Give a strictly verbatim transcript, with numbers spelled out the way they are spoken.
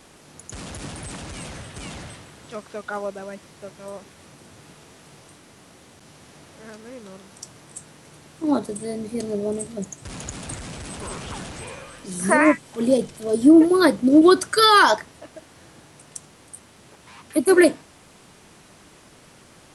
Кто кого, давайте, кто кого. А, ну и норм. Вот, это Инферно два на два. Ёп, блядь, твою мать, ну вот как? Это, блядь.